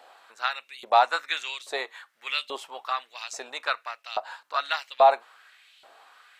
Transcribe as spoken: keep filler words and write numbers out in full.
इंसान अपनी इबादत के जोर से बुलंद उस मुकाम को हासिल नहीं कर पाता, तो अल्लाह तबारक